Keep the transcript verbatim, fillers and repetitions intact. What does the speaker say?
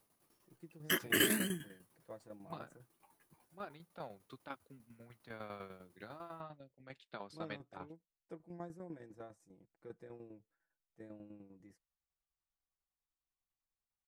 O que tu recebe? O que tu acha massa? Mano, mano, então, tu tá com muita grana? Como é que tá o Mano, eu orçamento? Tá? tô, tô com mais ou menos assim, porque eu tenho um, tenho um